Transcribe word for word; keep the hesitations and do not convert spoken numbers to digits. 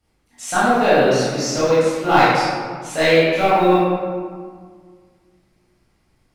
Some of those who saw its plight say trouble